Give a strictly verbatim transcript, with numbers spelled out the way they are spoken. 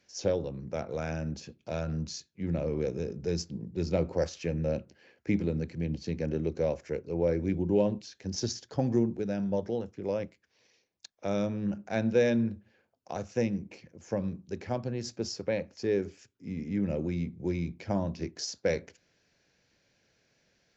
sell them that land. And, you know, there's there's no question that people in the community are going to look after it the way we would want, consist congruent with our model, if you like. Um, and then I think from the company's perspective, you, you know, we we can't expect